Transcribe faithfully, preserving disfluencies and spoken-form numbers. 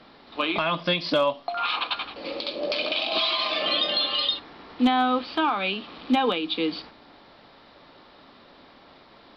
Please? I don't think so. No, sorry. No H's.